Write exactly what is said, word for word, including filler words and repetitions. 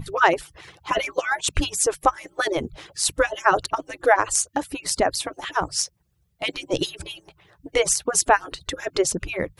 wife had a large piece of fine linen spread out on the grass a few steps from the house, and in the evening this was found to have disappeared.